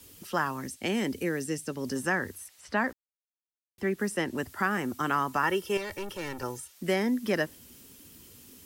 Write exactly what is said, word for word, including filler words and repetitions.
flowers, and irresistible desserts. Start three percent with Prime on all body care and candles. Then get a